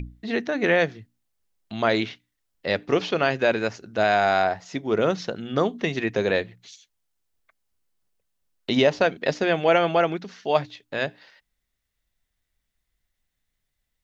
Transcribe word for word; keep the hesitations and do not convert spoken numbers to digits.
direito à greve, mas é, profissionais da área da, da segurança não têm direito à greve. E essa, essa memória é uma memória muito forte, né?